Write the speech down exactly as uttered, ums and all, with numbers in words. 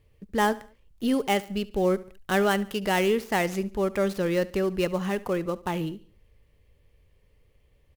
Plug, U S B port আৰু আনকি গাড়ীৰ চাৰ্জিং পোৰ্টৰ জৰিয়তেও ব্যৱহাৰ কৰিব পাৰি।